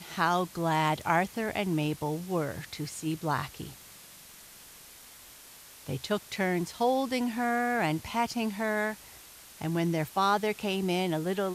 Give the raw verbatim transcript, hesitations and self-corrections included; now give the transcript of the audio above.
how glad Arthur and Mabel were to see Blackie. They took turns holding her and petting her, and when their father came in a little